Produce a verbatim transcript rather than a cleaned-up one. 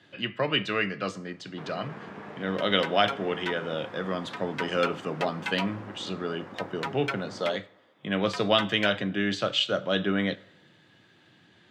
you're probably doing that doesn't need to be done. You know, I've got a whiteboard here that everyone's probably heard of, The One Thing, which is a really popular book, and it's like, you know, what's the one thing I can do such that by doing it